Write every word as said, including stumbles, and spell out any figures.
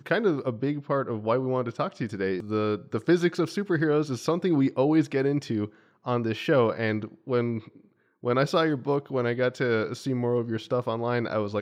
kind of a big part of why we wanted to talk to you today. The the physics of superheroes is something we always get into on this show. And when when I saw your book, when I got to see more of your stuff online, I was like,